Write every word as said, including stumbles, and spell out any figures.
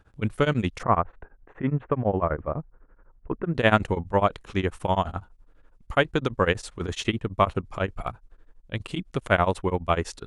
When firmly trussed, singe them all over, put them down to a bright clear fire, paper the breasts with a sheet of buttered paper, and keep the fowls well basted.